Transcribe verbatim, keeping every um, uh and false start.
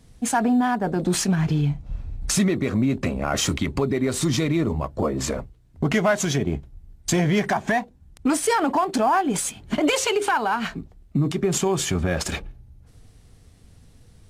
Não sabem nada da Dulcimaria. Se me permitem, acho que poderia sugerir uma coisa. O que vai sugerir? Servir café? Luciano, controle-se. Deixa ele falar. No que pensou, Silvestre?